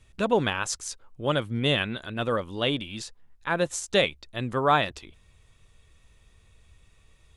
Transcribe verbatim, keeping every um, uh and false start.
Double masks, one of men, another of ladies, addeth state and variety.